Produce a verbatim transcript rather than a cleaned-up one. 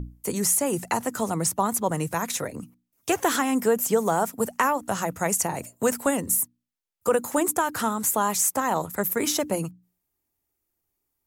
that use safe, ethical, and responsible manufacturing. Get the high-end goods you'll love without the high price tag with Quince. Go to quince.com slash style for free shipping